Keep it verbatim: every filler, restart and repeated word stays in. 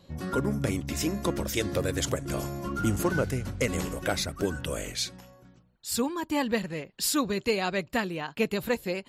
con un veinticinco por ciento de descuento. Infórmate en eurocasa punto es. Súmate al verde, súbete a Bectalia, que te ofrece